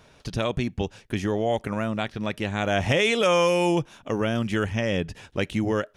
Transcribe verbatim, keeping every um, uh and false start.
to tell people, because you were walking around acting like you had a halo around your head, like you were